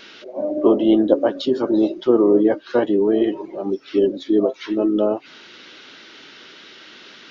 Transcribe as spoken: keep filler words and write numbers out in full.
Rulinda akiva mu itorero yakariwe na mugenzi we bakinana.